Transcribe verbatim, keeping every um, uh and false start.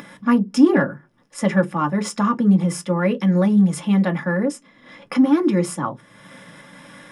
"My dear," said her father, stopping in his story and laying his hand on hers, "command yourself.